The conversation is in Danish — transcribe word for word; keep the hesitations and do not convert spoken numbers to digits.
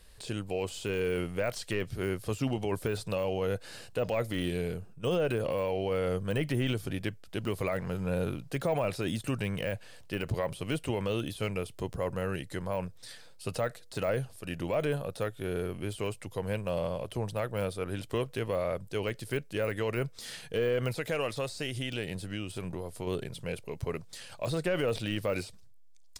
til vores øh, værtskab øh, for Super Bowl-festen, og øh, der bragte vi øh, noget af det, og, øh, men ikke det hele, fordi det, det blev for langt, men øh, det kommer altså i slutningen af dette program. Så hvis du var med i søndags på Proud Mary i København, så tak til dig, fordi du var det, og tak, øh, hvis du også du kom hen og, og tog en snak med os, eller hilse på. Det var, det var rigtig fedt, jeg der gjorde det. Øh, men så kan du altså også se hele interviewet, selvom du har fået en smagsprøve på det. Og så skal vi også lige faktisk